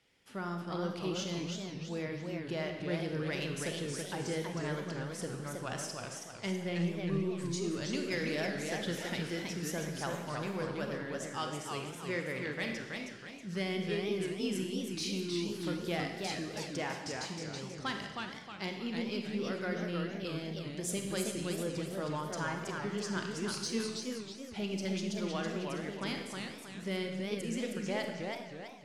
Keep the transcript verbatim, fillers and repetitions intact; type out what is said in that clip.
from a location where you get regular rain, such as I did when I lived in the Pacific Northwest, and then you move to a new area, such as I did to Southern California, where the weather was obviously very, very different, then it is easy to forget to adapt to your new climate. And even if you are gardening in the same place that you lived in for a long time, if you're just not used to paying attention to the water needs of your plants, then it's easy to forget